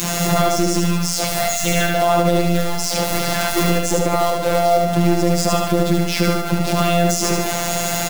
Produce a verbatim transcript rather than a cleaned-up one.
Processes and automating certain habits about uh, using software to ensure compliance.